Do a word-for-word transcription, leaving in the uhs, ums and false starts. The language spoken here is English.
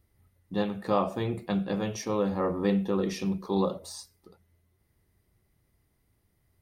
Then coughing, and eventually her ventilation collapsed.